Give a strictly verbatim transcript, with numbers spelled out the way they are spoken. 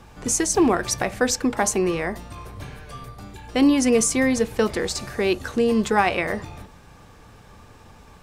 The system works by first compressing the air, then using a series of filters to create clean, dry air,